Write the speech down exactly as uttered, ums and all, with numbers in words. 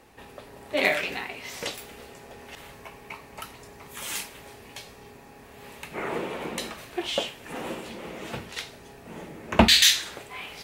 Very nice. Push.